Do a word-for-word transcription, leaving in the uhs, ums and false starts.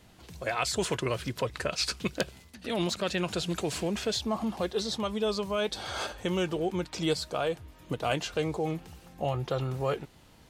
Euer Astrofotografie-Podcast. Ja, man muss gerade hier noch das Mikrofon festmachen. Heute ist es mal wieder soweit. Himmel droht mit Clear Sky, mit Einschränkungen. Und dann wollten